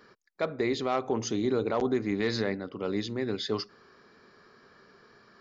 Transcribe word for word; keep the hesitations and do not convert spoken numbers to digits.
Cap d'ells va aconseguir el grau de vivesa i naturalisme dels seus companys.